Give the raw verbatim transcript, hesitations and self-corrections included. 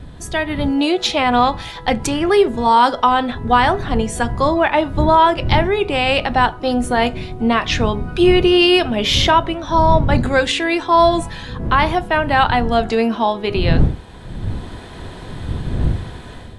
Started a new channel, a daily vlog on wild honeysuckle, where I vlog every day about things like natural beauty, my shopping haul, my grocery hauls. I have found out I love doing haul videos.